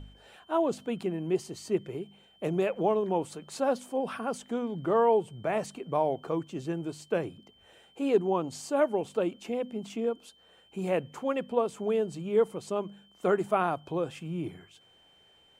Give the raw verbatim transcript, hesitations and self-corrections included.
I was speaking in Mississippi and met one of the most successful high school girls basketball coaches in the state. He had won several state championships. He had twenty plus wins a year for some thirty-five plus years.